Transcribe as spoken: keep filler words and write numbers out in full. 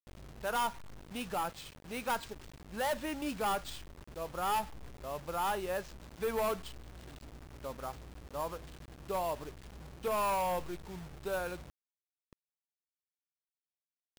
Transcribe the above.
Teraz migać, migać, lewy migać. Dobra, dobra, jest, wyłącz. Dobra, dobry, dobry, dobry kundelek.